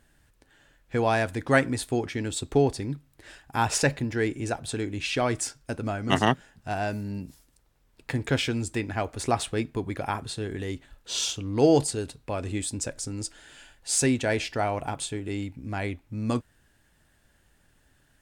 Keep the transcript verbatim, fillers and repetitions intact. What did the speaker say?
who I have the great misfortune of supporting. Our secondary is absolutely shite at the moment. Uh-huh. Um, concussions didn't help us last week, but we got absolutely slaughtered by the Houston Texans. C J Stroud absolutely made mug.